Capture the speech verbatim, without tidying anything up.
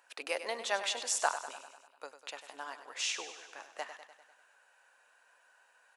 to get an injunction to stop me. Both Jeff and I were sure about that.